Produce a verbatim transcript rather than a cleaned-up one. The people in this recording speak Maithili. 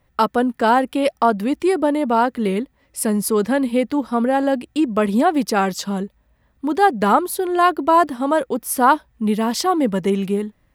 अपन कारकेँ अद्वितीय बनेबाक लेल संशोधन हेतु हमरा लग ई बढ़िया विचार छल, मुदा दाम सुनलाक बाद हमर उत्साह निराशामे बदलि गेल।